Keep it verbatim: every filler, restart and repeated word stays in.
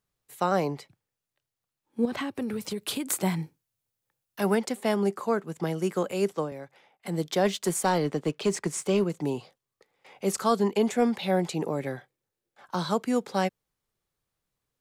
Fined. What happened with your kids then? I went to family court with my legal aid lawyer, and the judge decided that the kids could stay with me. It's called an interim parenting order. I'll help you apply.